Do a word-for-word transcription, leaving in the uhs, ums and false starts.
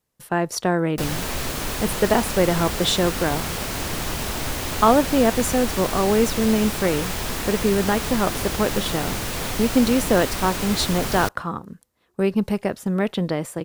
five-star rating. It's the best way to help the show grow. All of the episodes will always remain free, but if you would like to help support the show, you can do so at talking schmidt dot com, where you can pick up some merchandise like